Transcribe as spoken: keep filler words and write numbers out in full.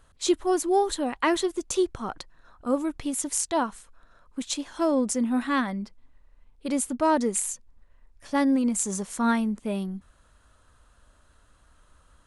She pours water out of the teapot over a piece of stuff which she holds in her hand. It is the bodice. Cleanliness is a fine thing.